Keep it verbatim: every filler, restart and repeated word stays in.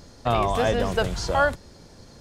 Oh, this I don't think so.